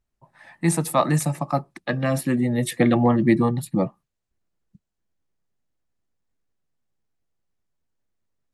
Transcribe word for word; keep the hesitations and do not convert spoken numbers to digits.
ليست ف... ليس فقط الناس الذين يتكلمون بدون خبرة.